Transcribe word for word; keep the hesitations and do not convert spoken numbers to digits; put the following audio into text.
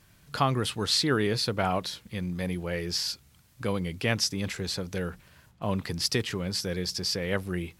Congress were serious about, in many ways, going against the interests of their own constituents, that is to say, every